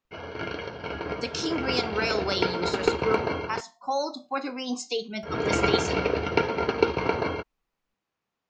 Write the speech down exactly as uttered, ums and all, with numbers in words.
The Cambrian Railway Users Group has called for the reinstatement of the station.